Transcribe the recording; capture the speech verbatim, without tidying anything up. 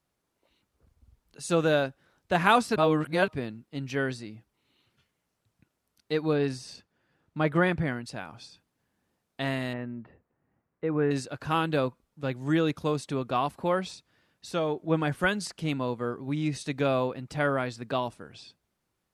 So the the house that I grew up in in Jersey, it was my grandparents' house, and it was a condo like really close to a golf course. So when my friends came over, we used to go and terrorize the golfers.